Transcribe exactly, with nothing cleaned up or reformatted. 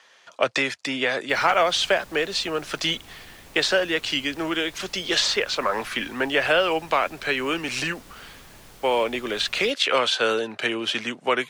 Og det, det, jeg, jeg har da også svært med det, Simon, fordi jeg sad lige og kiggede. Nu er det jo ikke, fordi jeg ser så mange film, men jeg havde åbenbart en periode i mit liv, hvor Nicolas Cage også havde en periode i sit liv, hvor det